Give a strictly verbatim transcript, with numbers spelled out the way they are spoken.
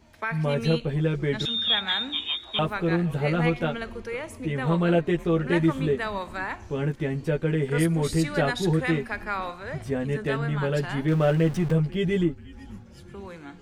माझा पहिला बेडरूम साफ करून झाला होता तेव्हा मला ते चोरटे दिसले, पण त्यांच्याकडे हे मोठे चाकू होते ज्याने त्यांनी मला जीवे मारण्याची धमकी दिली.